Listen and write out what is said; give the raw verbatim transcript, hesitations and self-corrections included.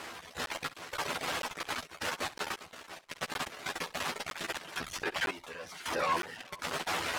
Let's go treat the rest of the army.